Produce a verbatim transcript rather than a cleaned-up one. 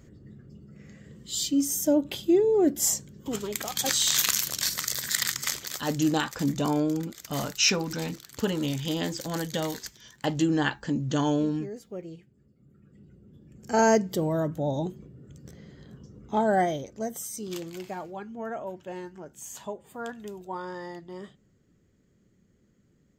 She's so cute. Oh my gosh. I do not condone uh, children putting their hands on adults. I do not condone. Here's Woody. Adorable. All right, let's see. We got one more to open. Let's hope for a new one.